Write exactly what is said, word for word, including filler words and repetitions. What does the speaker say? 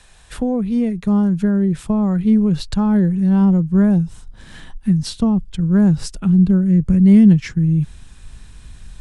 Before he had gone very far, he was tired and out of breath, and stopped to rest under a banana tree.